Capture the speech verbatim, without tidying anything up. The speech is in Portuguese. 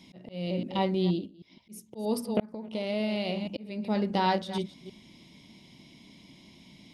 é, ali exposto para qualquer eventualidade de